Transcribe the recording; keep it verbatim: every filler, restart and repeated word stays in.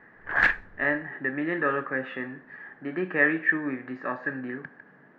And the million dollar question, did they carry through with this awesome deal?